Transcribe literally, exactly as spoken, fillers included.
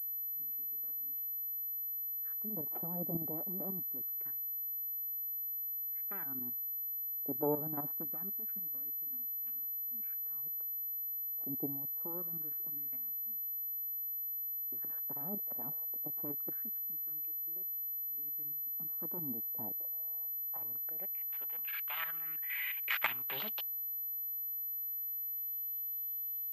sie über uns. Stille Zeugen der Unendlichkeit. Sterne, geboren aus gigantischen Wolken aus Gas und Staub, sind die Motoren des Universums. Ihre Strahlkraft erzählt Geschichten von Geburt, Leben und Vergänglichkeit. Ein Blick zu den Sternen ist ein Blick